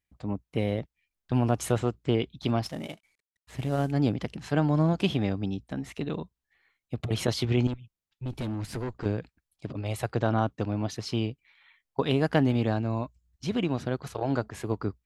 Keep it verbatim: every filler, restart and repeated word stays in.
と思って、友達誘って行きましたね。それは何を見たっけな、それはもののけ姫を見に行ったんですけど、やっぱり久しぶりに見見てもすごく、やっぱ名作だなって思いましたし、こう映画館で見るあの、ジブリもそれこそ音楽すごく